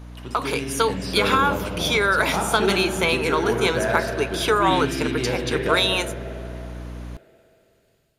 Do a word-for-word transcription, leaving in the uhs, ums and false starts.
Okay, so you have here somebody saying, you know, lithium is practically a cure-all, it's going to protect your brains.